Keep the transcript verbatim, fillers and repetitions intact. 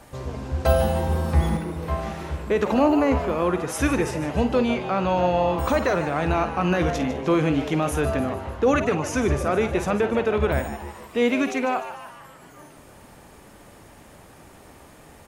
えーと駒込駅から降りてすぐですね、本当に、あのー、書いてあるんで、案内口にどういうふうに行きますっていうのは。で降りてもすぐです。歩いてさんびゃくメートルぐらいで、入り口が